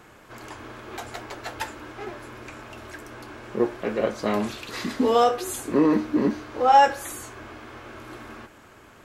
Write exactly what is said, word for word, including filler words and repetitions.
Oop, I got some. Whoops. Mm-hmm. Whoops.